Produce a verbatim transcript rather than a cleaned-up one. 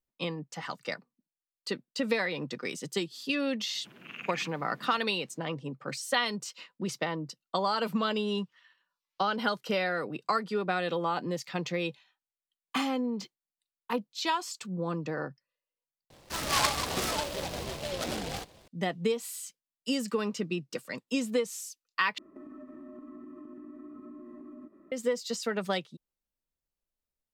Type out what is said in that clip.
into healthcare to, to varying degrees. It's a huge portion of our economy. It's nineteen percent. We spend a lot of money on healthcare. We argue about it a lot in this country. And I just wonder that this is going to be different. Is this actually, is this just sort of like